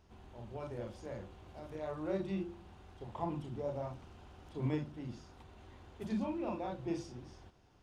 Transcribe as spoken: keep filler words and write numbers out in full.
of what they have said, and they are ready to come together to make peace. It is only on that basis